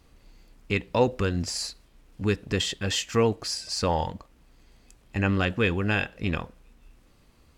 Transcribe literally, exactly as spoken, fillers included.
it opens with the a Strokes song, and I'm like, wait, we're not, you know,